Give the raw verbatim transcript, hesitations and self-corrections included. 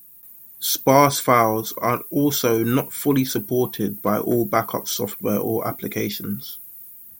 Sparse files are also not fully supported by all backup software or applications.